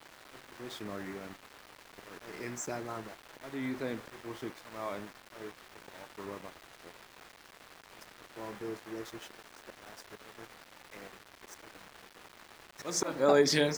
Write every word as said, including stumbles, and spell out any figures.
What position are you in? Like inside linebacker. Why do you think people should come out and play football for Red Hawk? Football builds relationships that last forever, and it's What's up, L H S?